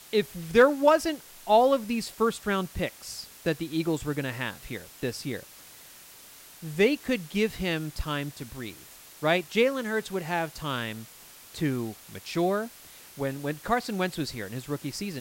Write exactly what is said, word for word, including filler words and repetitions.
if there wasn't all of these first-round picks that the Eagles were going to have here this year, they could give him time to breathe, right? Jalen Hurts would have time to mature. When when Carson Wentz was here in his rookie season,